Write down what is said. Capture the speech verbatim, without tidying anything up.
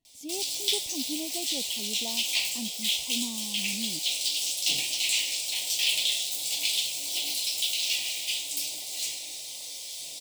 जेथिंबो थांफैनाय जायगायाव थायोब्ला आं गिथावना मोनो।